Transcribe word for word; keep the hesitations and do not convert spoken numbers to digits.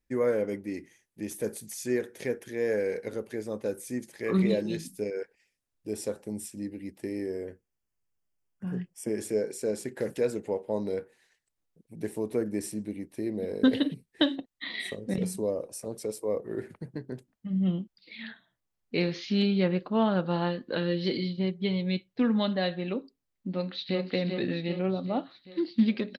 ouais, avec des, des statues de cire très, très euh, représentatives, très Oui. réalistes euh, de certaines célébrités. euh. Ouais. C'est, c'est, c'est assez cocasse de pouvoir prendre euh, des photos avec des célébrités, mais sans que ça Oui. soit, sans que ça soit eux. Mhm. Et aussi, il y avait quoi là-bas? Euh, j'ai j'ai bien aimé tout le monde à vélo. Donc, j'ai Donc, fait un peu de j'ai, vélo j'ai, là-bas, j'ai, vu que tout